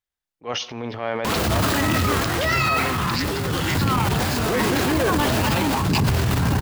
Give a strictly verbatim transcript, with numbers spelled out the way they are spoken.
Gosto muito de How I Met Your Mother.